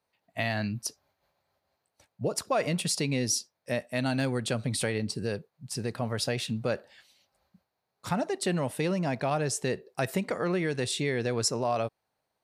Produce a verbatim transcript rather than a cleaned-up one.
And what's quite interesting is, and I know we're jumping straight into the to the conversation, but kind of the general feeling I got is that I think earlier this year there was a lot of